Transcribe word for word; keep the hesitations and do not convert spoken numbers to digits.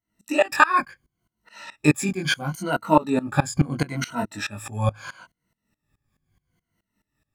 Der Tag! Er zieht den schwarzen Akkordeonkasten unter dem Schreibtisch hervor.